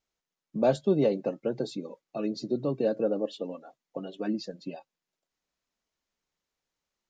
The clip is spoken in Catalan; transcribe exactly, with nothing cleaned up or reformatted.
Va estudiar interpretació a l'Institut del Teatre de Barcelona, on es va llicenciar.